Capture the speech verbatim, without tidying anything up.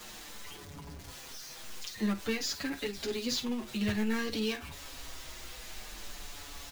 la pesca, el turismo y la ganadería.